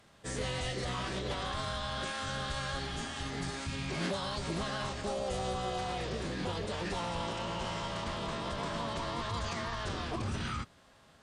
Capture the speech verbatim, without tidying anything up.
Kailangan maghapon magdamag.